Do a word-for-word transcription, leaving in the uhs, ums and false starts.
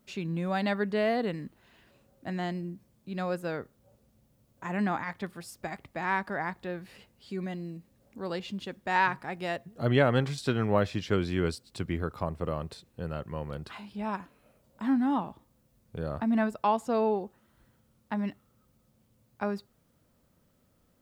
she knew I never did. And, and then, you know, as a, I don't know, act of respect back or act of human relationship back, I get. Um, yeah, I'm interested in why she chose you as to be her confidant in that moment. Uh, yeah. I don't know. Yeah. I mean, I was also, I mean, I was